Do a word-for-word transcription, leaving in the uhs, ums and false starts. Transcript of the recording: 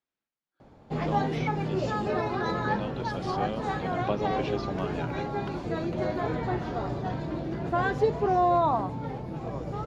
L'honneur de sa sœur de ne pas empêcher son mariage. 사십 퍼센트